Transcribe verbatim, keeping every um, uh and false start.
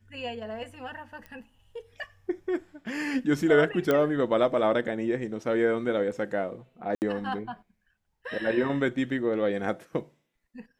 Sí, allá le decimos Rafa Canilla. Yo sí le había escuchado a mi papá la palabra canillas y no sabía de dónde la había sacado. Ay, hombre. El ay, hombre típico del vallenato.